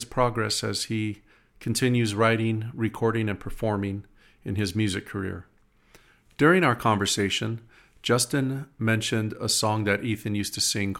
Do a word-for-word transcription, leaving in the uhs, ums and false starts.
progress as he continues writing, recording, and performing in his music career. During our conversation, Justin mentioned a song that Ethan used to sing